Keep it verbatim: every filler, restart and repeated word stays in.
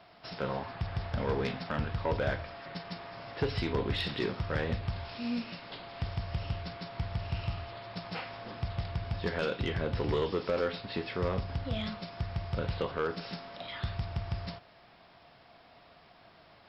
Bill, and we're waiting for him to call back to see what we should do, right? Is your head, your head's a little bit better since you threw up? Yeah. But it still hurts?